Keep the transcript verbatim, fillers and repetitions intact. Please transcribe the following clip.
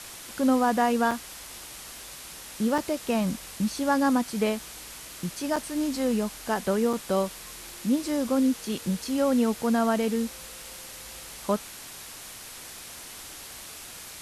服の話題は、岩手県西和賀町でいちがつにじゅうよっか土曜とにじゅうごにち日曜に行われる